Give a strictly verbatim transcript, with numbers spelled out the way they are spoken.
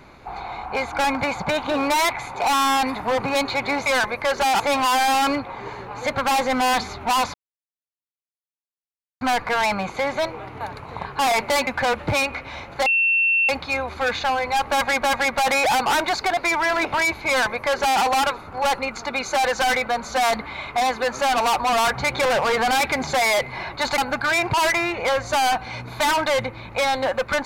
is going to be speaking next, and we'll be introduced here because I'll sing our own Supervisor Ross Mercury. Susan? Hi, thank you, Code Pink. Thank Thank you for showing up, everybody. Um, I'm just going to be really brief here because uh, a lot of what needs to be said has already been said and has been said a lot more articulately than I can say it. Just um, the Green Party is uh, founded in the principle